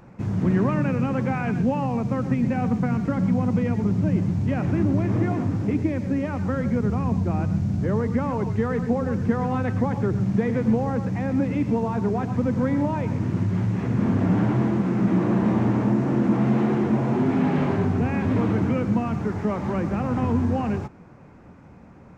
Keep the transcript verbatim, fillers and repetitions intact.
When you're running at another guy's wall in a thirteen thousand pound truck, you want to be able to see. Yeah, see the windshield? He can't see out very good at all, Scott. Here we go. It's Gary Porter's Carolina Crusher. David Morris and the equalizer. Watch for the green light. That was a good monster truck race. I don't know who won it.